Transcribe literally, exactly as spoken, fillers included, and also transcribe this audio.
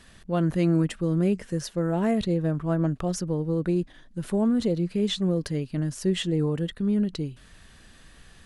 One thing which will make this variety of employment possible will be the form that education will take in a socially ordered community.